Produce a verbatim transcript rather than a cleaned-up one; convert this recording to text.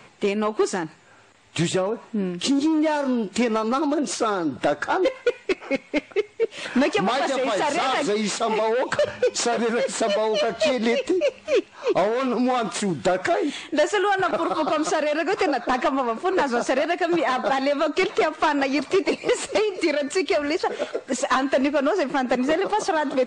dia ianao koa zany dio zao hoe kindrinyary ny tena namany sany dakana maikamaazay isam-bahoaka sarera isam-bahoaka kely ety ahoana moantsy ho dakay lasa aloha naporopoko amin'ny sareraka tena daka mavafony nazo a sareraka aleva kely ty afana iry ty de zay idirantsika amle sa antaniko anao zay fantany zay le fa sy raty